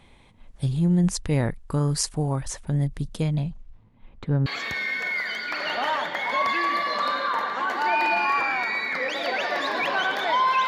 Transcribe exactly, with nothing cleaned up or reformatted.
The human spirit goes forth from the beginning to a